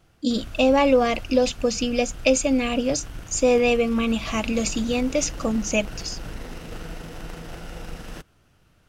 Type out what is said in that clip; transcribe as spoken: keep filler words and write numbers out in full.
y evaluar los posibles escenarios, se deben manejar los siguientes conceptos.